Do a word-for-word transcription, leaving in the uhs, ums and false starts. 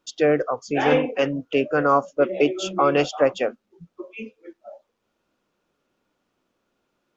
administered oxygen and taken off the pitch on a stretcher.